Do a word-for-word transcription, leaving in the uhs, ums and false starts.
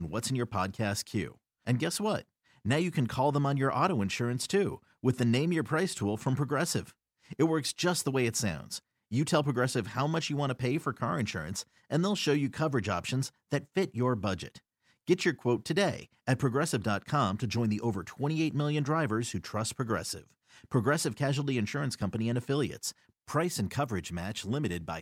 what's in your podcast queue. And guess what? Now you can call them on your auto insurance too with the Name Your Price tool from Progressive. It works just the way it sounds. You tell Progressive how much you want to pay for car insurance, and they'll show you coverage options that fit your budget. Get your quote today at Progressive dot com to join the over twenty-eight million drivers who trust Progressive. Progressive Casualty Insurance Company and Affiliates. Price and coverage match limited by